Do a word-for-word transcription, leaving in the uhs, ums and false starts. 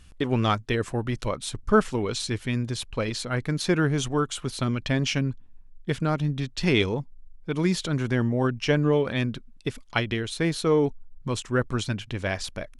It will not therefore be thought superfluous if in this place I consider his works with some attention, if not in detail, at least under their more general and, if I dare say so, most representative aspect.